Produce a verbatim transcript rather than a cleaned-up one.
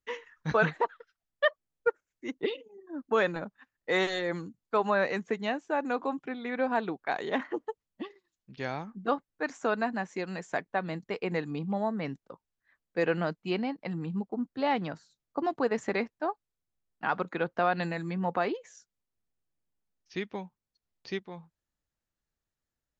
Por- sí. Bueno, em, como enseñanza, no compren libros a Luca, ¿ya? Ya, Dos personas nacieron exactamente en el mismo momento, pero no tienen el mismo cumpleaños. ¿Cómo puede ser esto? Ah, porque no estaban en el mismo país. sí, po, sí, po.